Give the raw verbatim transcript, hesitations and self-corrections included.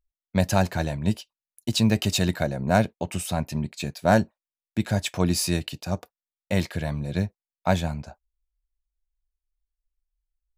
metal kalemlik, içinde keçeli kalemler, otuz santimlik cetvel, birkaç polisiye kitap, el kremleri, ajanda.